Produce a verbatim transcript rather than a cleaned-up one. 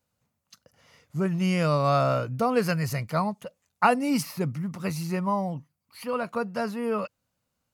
venir euh, dans les années cinquante, à Nice, plus précisément sur la Côte d'Azur.